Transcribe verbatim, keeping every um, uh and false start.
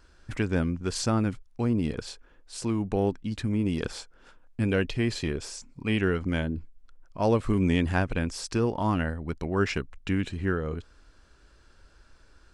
After them, the son of Oeneus slew bold Itumenius and Artesius, leader of men, all of whom the inhabitants still honor with the worship due to heroes.